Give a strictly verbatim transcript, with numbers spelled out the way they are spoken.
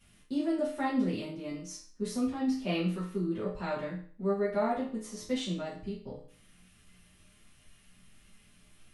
Even the friendly Indians, who sometimes came for food or powder, were regarded with suspicion by the people.